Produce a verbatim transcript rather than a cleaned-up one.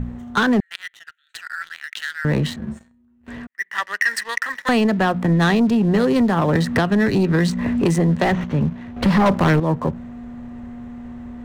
unimaginable to earlier generations. Republicans will complain about the ninety million dollars Governor Evers is investing to help our local